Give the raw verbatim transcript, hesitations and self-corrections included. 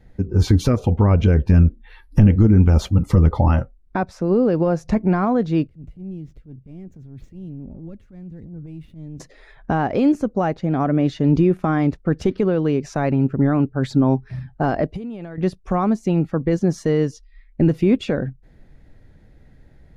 a successful project and, and a good investment for the client. Absolutely. Well, as technology continues to advance, as we're seeing, what trends or innovations uh, in supply chain automation do you find particularly exciting from your own personal uh, opinion, or just promising for businesses in the future?